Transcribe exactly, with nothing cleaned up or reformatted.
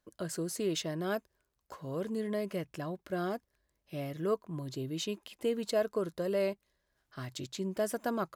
असोसिएशनांत खर निर्णय घेतल्या उपरांत हेर लोक म्हजेविशीं कितें विचार करतले हाची चिंता जाता म्हाका.